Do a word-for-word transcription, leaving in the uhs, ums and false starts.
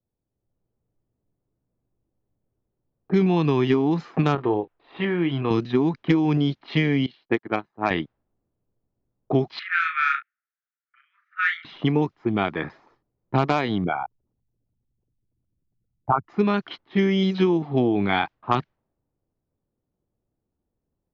雲の様子など、周囲の状況に注意してください。こちらは、防災下妻です。ただいま、竜巻注意情報が発